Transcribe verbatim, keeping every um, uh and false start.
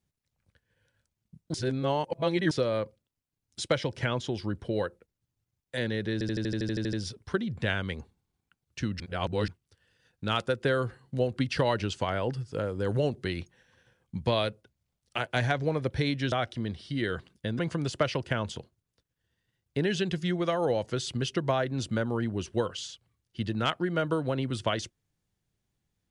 It's a special counsel's report, and it is, is, is pretty damning to Bush. Not that there won't be charges filed. Uh, there won't be. But I, I have one of the pages document here, and coming from the special counsel. In his interview with our office, Mister Biden's memory was worse. He did not remember when he was vice